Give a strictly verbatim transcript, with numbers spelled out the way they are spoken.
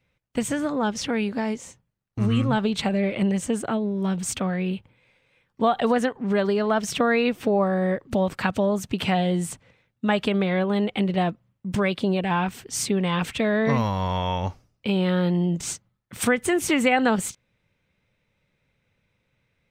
This is a love story, you guys. Mm-hmm. We love each other, and this is a love story. Well, it wasn't really a love story for both couples because Mike and Marilyn ended up breaking it off soon after. Aww. And Fritz and Suzanne, though,